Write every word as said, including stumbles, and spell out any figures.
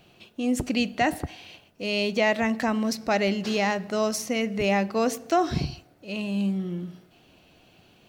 inscritas. Eh, ya arrancamos para el día doce de agosto en,